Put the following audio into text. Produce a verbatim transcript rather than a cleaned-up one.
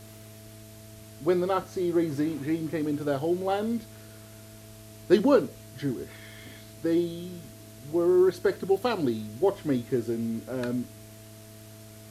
when the Nazi regime came into their homeland, they weren't Jewish. They were a respectable family, watchmakers and um,